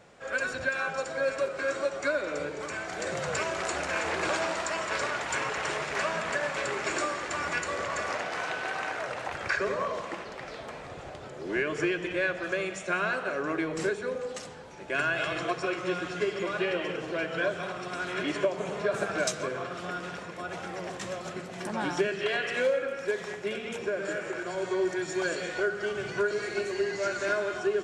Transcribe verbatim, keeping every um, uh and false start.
Finish the job. Look good, look good, look good. Cool. We'll see if the gap remains tied. Our rodeo official. The guy looks like he just escaped from jail in the striped vest. He's calling the judge out there. He says, yeah, it's good. sixteen seconds, and all goes his way. thirteen and three in the lead right now. Let's see if